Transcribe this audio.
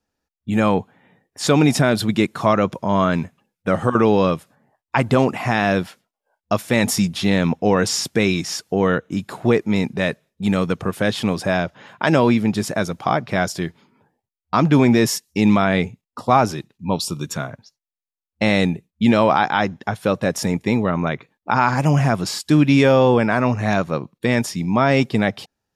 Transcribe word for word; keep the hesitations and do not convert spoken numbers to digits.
You know, so many times we get caught up on the hurdle of, I don't have a fancy gym or a space or equipment that, you know, the professionals have. I know even just as a podcaster, I'm doing this in my closet most of the times. And, you know, I, I, I felt that same thing where I'm like, I don't have a studio and I don't have a fancy mic and I can't.